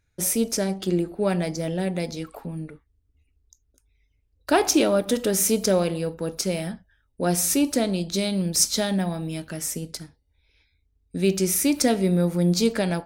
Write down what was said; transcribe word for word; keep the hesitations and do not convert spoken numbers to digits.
Sita kilikuwa na jalada jekundu. Kati ya watoto sita waliopotea, wa sita ni Jane, msichana wa miaka sita. Viti sita vimevunjika na